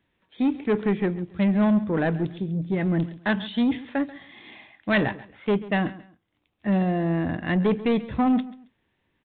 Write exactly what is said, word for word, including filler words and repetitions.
que je vous présente pour la boutique Diamond Archive. Voilà, c'est un, euh, un D P trente